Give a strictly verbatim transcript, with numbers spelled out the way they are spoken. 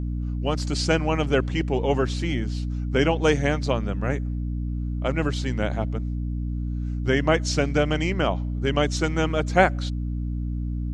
wants to send one of their people overseas, they don't lay hands on them, right? I've never seen that happen. They might send them an email. They might send them a text.